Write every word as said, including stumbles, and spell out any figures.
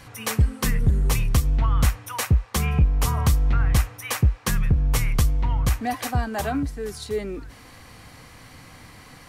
Merhabalarım, siz için